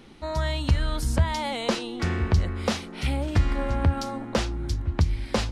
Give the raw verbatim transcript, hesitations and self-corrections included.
When you say